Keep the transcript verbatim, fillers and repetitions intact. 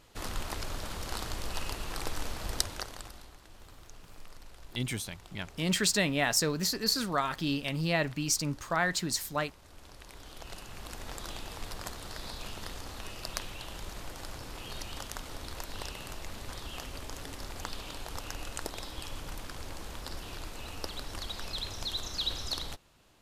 Interesting, yeah. Interesting, yeah. So this this is Rocky, and he had a bee sting prior to his flight.